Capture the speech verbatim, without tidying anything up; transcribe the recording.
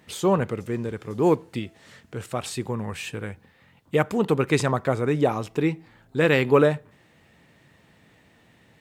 persone, per vendere prodotti, per farsi conoscere. E appunto perché siamo a casa degli altri, le regole